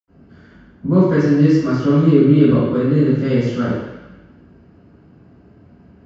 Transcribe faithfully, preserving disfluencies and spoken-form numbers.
Both passengers must strongly agree about whether the fare is right.